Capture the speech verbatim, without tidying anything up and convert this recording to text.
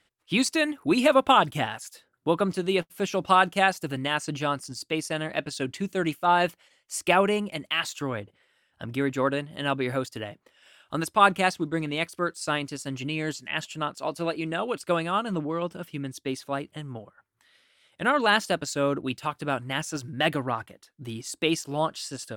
Houston, we have a podcast. Welcome to the official podcast of the NASA Johnson Space Center, episode two thirty-five, Scouting an Asteroid. I'm Gary Jordan, and I'll be your host today. On this podcast, we bring in the experts, scientists, engineers, and astronauts, all to let you know what's going on in the world of human spaceflight and more. In our last episode, we talked about NASA's Mega Rocket, the Space Launch System,